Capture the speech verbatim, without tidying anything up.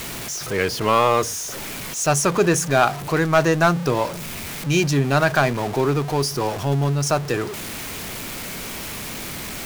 お願いします。早速ですが、これまでなんとにじゅうななかいもゴールドコーストを訪問なさっている